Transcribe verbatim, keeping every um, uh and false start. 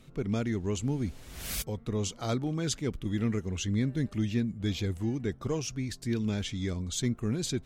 Super Mario Bros. Movie. Otros álbumes que obtuvieron reconocimiento incluyen Deja Vu de Crosby, Still, Nash y Young, Synchronicity